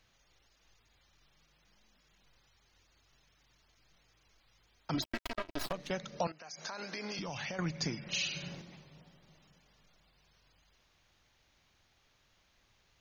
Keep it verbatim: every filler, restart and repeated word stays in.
I'm speaking of the subject, understanding your heritage.